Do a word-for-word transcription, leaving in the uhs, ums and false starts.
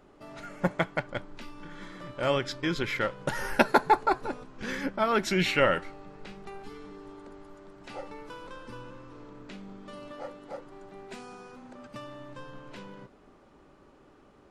Alex is a sharp. Alex is sharp.